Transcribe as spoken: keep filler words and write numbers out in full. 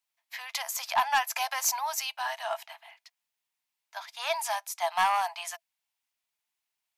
fühlte es sich an, als gäbe es nur sie beide auf der Welt. Doch jenseits der Mauern dieses